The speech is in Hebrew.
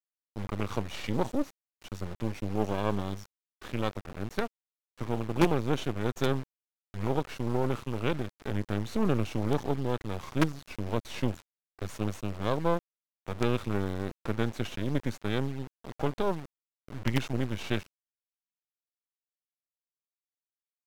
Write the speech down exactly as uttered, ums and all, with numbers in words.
הוא מקבל חמישים אחוז, שזה נתון שהוא לא ראה מאז תחילת הקדנציה, וכבר מדברים על זה שבעצם לא רק שהוא לא הולך לרדת anytime soon, אלא שהוא הולך עוד מעט להכריז שהוא רץ שוב ב-עשרים עשרים וארבע, בדרך לקדנציה שאם היא תסתיים הכל טוב, בגיל שמונים ושש.